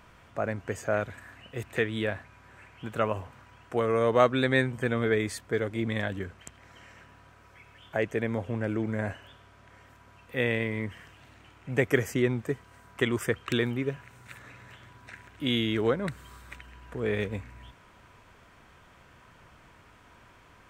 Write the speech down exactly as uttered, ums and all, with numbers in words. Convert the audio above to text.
para empezar este día de trabajo. Probablemente no me veis, pero aquí me hallo. Ahí tenemos una luna eh, decreciente que luce espléndida. Y bueno, pues